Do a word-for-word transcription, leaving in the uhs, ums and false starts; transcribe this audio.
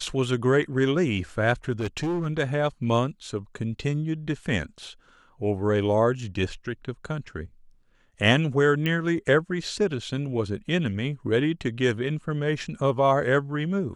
This was a great relief after the two and a half months of continued defense over a large district of country, and where nearly every citizen was an enemy ready to give information of our every move.